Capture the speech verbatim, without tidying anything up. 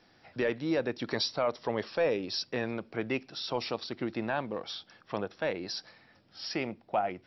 The idea that you can start from a face and predict social security numbers from that face seemed quite